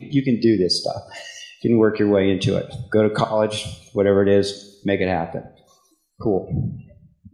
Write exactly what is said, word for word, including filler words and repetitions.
You can do this stuff. You can work your way into it. Go to college, whatever it is, make it happen. Cool.